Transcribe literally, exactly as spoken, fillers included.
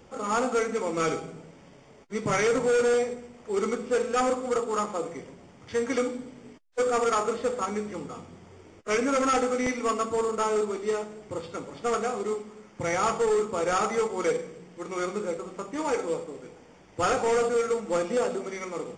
കാലം കഴിഞ്ഞ് വന്നാലും ഈ പഴയതുപോലെ ഒരുമിച്ച് എല്ലാവർക്കും ഇവിടെ കൂടാൻ സാധിക്കില്ല. പക്ഷെങ്കിലും അവരുടെ അദൃശ്യ സാന്നിധ്യം ഉണ്ടാകും. കഴിഞ്ഞ തവണ അടിപൊളിയിൽ വന്നപ്പോൾ ഉണ്ടായ ഒരു വലിയ പ്രശ്നം പ്രശ്നമല്ല ഒരു പ്രയാസമോ ഒരു പരാതിയോ പോലെ ഇവിടുന്ന് ഉയർന്നു കേട്ടത് സത്യമായിരുന്നു. വാസ്തവത്തിൽ പല കോളേജുകളിലും വലിയ അലുമിനികൾ നടക്കും.